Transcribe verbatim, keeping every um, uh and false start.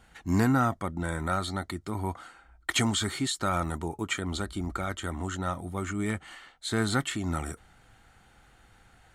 nenápadné náznaky toho, k čemu se chystá nebo o čem zatím Káťa možná uvažuje, se začínaly